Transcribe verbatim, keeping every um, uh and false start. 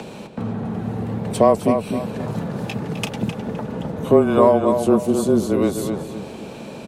Topic coated all with surfaces. It was